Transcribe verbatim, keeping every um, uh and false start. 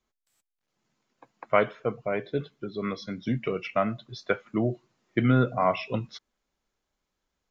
Weit verbreitet, besonders in Süddeutschland, ist der Fluch „Himmel, Arsch und Zwirn“.